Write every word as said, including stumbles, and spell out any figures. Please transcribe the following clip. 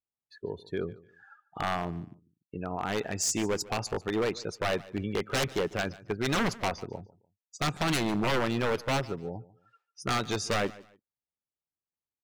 schools too. Um, you know, I, I see what's possible for U H. That's why we can get cranky at times, because we know what's possible. It's not funny anymore when you know what's possible. It's not just like,